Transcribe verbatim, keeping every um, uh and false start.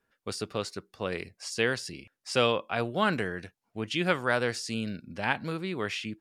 was supposed to play Cersei. So I wondered, would you have rather seen that movie where she